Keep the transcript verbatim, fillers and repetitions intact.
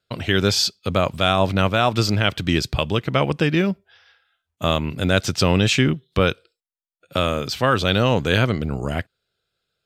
don't hear this about Valve. Now, Valve doesn't have to be as public about what they do, um, and that's its own issue. But uh, as far as I know, they haven't been racked